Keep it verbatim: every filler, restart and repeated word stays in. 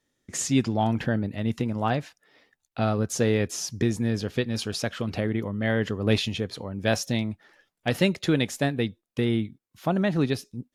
succeed long-term in anything in life, uh, let's say it's business or fitness or sexual integrity or marriage or relationships or investing, I think to an extent they they fundamentally just